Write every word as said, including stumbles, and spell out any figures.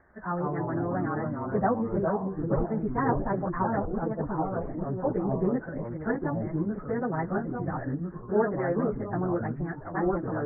Polly began running around it. Devout usually but even she sat outside for hours looking at the conversation, hoping to gain the courage to turn herself in to spare the lives of his two daughters, or at the very least that someone would by chance arrest him for